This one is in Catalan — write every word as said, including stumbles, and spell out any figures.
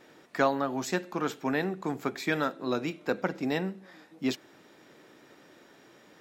que el negociat corresponent confeccione l'edicte pertinent i es